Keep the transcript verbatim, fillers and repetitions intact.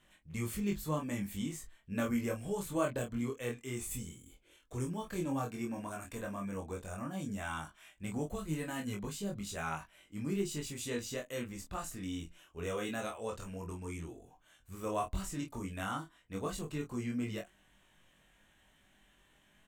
Dio Phillips wa Memphis na William Hoss wa W L A C. Kuri mwaka-ini wa ngiri ĩmwe magana kenda ma mĩrongo ĩtano na inya niguo kwagĩire na nyĩmbo cia mbica imwe iria ciacio cia Elvis Presley uria wainaga o ta mũndũ mũirũ. Thutha wa Presley kũina nĩ gwacokire kwĩyumĩria